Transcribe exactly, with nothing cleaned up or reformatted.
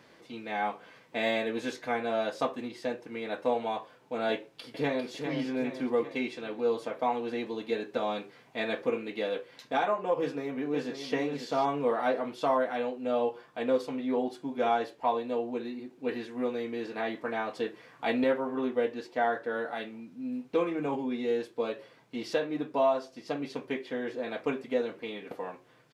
now, and it was just kind of something he sent to me, and I told him uh, when I can squeeze it into rotation, I will. So I finally was able to get it done, and I put them together. Now I don't know his name. It was it Shang Tsung, or I, I'm sorry, I don't know. I know some of you old school guys probably know what it, what his real name is and how you pronounce it. I never really read this character. I don't even know who he is, but he sent me the bust. He sent me some pictures, and I put it together and painted it for him.